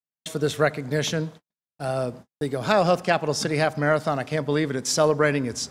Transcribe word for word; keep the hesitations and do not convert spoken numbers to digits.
for this recognition. Uh, the Ohio Health Capital City Half Marathon, I can't believe it, it's celebrating its